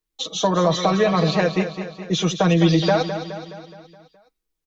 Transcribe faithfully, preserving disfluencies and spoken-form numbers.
sobre l'estalvi energètic i sostenibilitat